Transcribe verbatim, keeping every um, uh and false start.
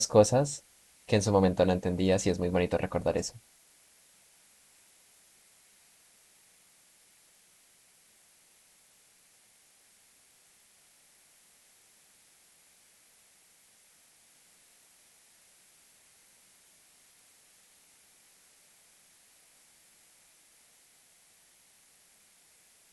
cosas que en su momento no entendías y es muy bonito recordar eso.